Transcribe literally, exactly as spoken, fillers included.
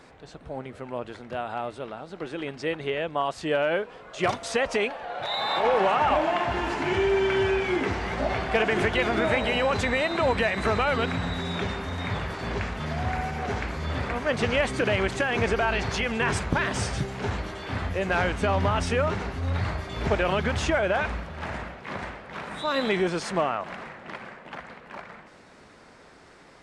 Disappointing from Rogers, and Dalhausser allows the Brazilians in here. Marcio, jump setting. Oh, wow. Could have been forgiven for thinking you're watching the indoor game for a moment. I mentioned yesterday he was telling us about his gymnast past in the hotel, Marcio. Put on a good show, that. Finally, there's a smile.